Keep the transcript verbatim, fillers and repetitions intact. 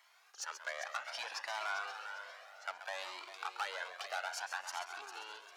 sampai akhir sekarang, sampai apa yang kita rasakan saat ini.